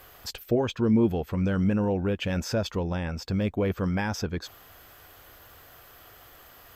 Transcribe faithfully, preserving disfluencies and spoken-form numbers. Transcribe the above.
forced removal from their mineral-rich ancestral lands to make way for massive expansion.